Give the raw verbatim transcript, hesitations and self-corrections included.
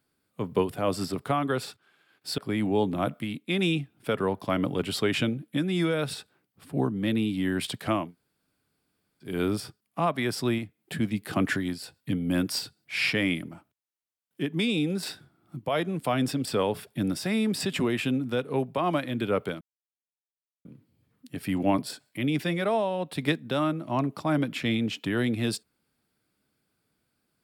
of both houses of Congress. So there will not be any federal climate legislation in the U S for many years to come. It is obviously to the country's immense shame. It means Biden finds himself in the same situation that Obama ended up in. If he wants anything at all to get done on climate change during his